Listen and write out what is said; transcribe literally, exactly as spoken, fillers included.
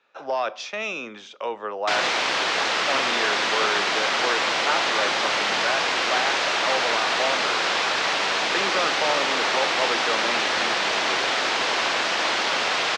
Law changed over the last twenty years where, where it's copyright something that lasts a hell of a lot longer. Things aren't falling into public domain.